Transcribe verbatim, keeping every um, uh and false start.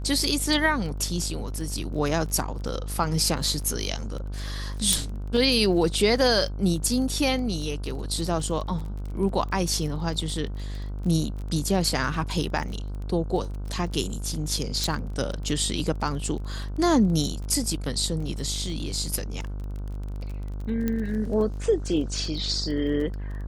就是一直让我提醒我自己，我要找的方向是这样的。所以我觉得你今天你也给我知道说，哦，如果爱情的话，就是你比较想要他陪伴你多过他给你金钱上的就是一个帮助。那你自己本身你的事业是怎样？嗯，我自己其实